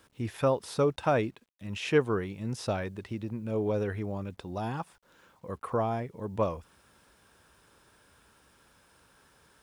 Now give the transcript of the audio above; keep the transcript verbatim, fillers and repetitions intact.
He felt so tight and shivery inside that he didn't know whether he wanted to laugh or cry or both.